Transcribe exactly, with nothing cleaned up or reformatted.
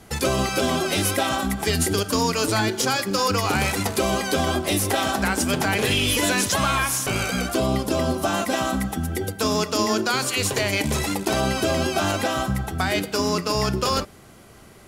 Toto ist da. Willst du Dodo sein, schalt Dodo ein. Toto ist da. Das wird ein Riesenspaß. Dodo war da. Dodo, das ist der Hit. Dodo war da. Bei Dodo, Dodo.